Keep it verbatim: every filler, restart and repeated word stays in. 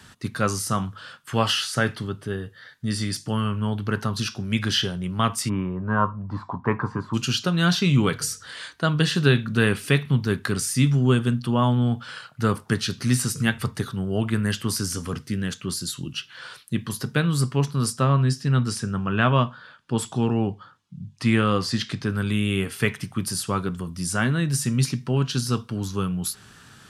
Ти каза сам, флаш сайтовете, ние си ги спомняме много добре, там всичко мигаше, анимации, една дискотека се случваше, там нямаше ю екс. Там беше да е, да е ефектно, да е красиво, евентуално да впечатли с някаква технология, нещо да се завърти, нещо да се случи. И постепенно започна да става наистина да се намалява по-скоро тия всичките, нали, ефекти, които се слагат в дизайна и да се мисли повече за ползваемост.